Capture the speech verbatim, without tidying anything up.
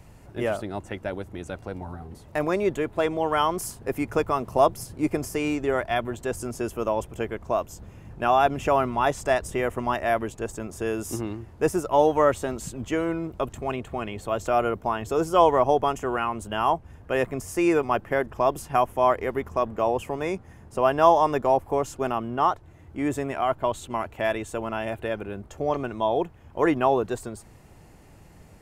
Interesting, yeah. I'll take that with me as I play more rounds. And when you do play more rounds, if you click on clubs, you can see your average distances for those particular clubs. Now I'm showing my stats here for my average distances. Mm-hmm. This is over since June of twenty twenty, so I started applying. So this is over a whole bunch of rounds now, but you can see that my paired clubs, how far every club goes for me. So I know on the golf course when I'm not using the Arccos Smart Caddy, so when I have to have it in tournament mode, I already know the distance